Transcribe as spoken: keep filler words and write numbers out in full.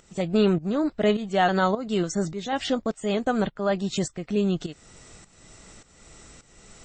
С одним днем, проведя аналогию со сбежавшим пациентом наркологической клиники.